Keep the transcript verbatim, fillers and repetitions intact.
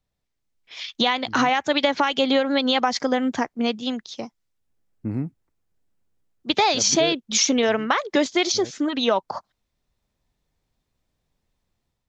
Yani Hı hı. hayata bir defa geliyorum ve niye başkalarını tatmin edeyim ki? Hı hı. Bir de Ya bir de şey Hı düşünüyorum hı. ben, gösterişin Evet. sınırı yok.